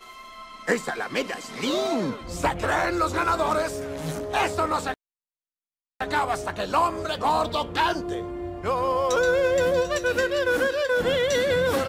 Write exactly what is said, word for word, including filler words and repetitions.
¡Es Alameda Slim! ¿Se creen los ganadores? ¡Esto no se acaba hasta que el hombre gordo cante!